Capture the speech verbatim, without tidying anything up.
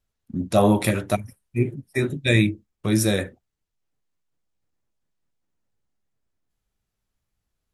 Então eu quero estar cem por cento bem. Pois é.